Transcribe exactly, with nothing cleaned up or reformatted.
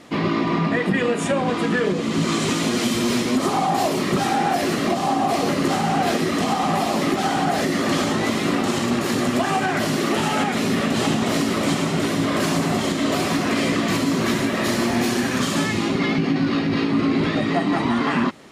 Hey, P, let's show them what to do.